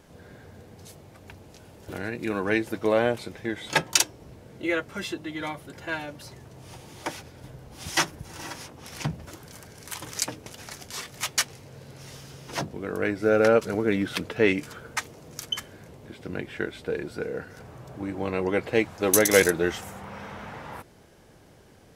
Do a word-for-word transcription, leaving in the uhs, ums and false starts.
Alright, you want to raise the glass, and here's... You gotta push it to get off the tabs. We're going to raise that up, and we're going to use some tape just to make sure it stays there. We want to, we're going to take the regulator. There's